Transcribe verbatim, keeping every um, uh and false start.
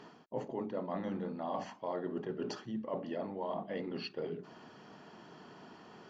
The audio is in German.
Aufgrund der mangelnden Nachfrage wird der Betrieb ab Januar eingestellt.